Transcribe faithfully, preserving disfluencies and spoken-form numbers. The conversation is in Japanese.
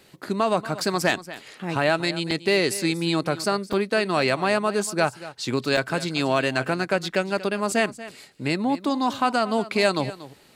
クマは隠せません、はい、早めに寝て睡眠をたくさん取りたいのは山々ですが、仕事や家事に追われなかなか時間が取れません。目元の肌のケアの